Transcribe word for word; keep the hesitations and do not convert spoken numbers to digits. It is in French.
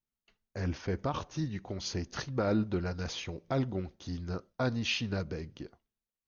Elle fait partie du conseil tribal de la nation algonquine Anishinabeg.